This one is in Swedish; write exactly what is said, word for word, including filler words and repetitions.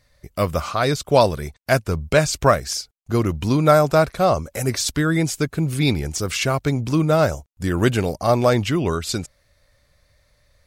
of the highest quality at the best price. Go to Blue Nile dot com and experience the convenience of shopping Blue Nile, the original online jeweler since